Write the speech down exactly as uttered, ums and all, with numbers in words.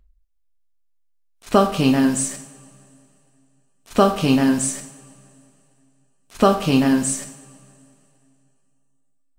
Volcanoes. Volcanoes. Volcanoes.